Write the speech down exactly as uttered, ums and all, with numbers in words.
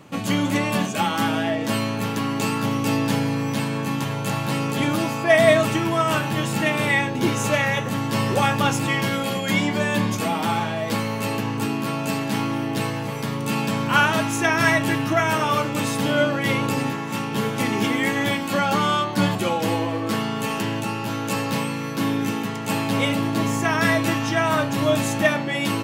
to his eyes. You fail to understand, he said, why must you even try? Outside the crowd was stirring, you could hear it from the door. Inside the judge was stepping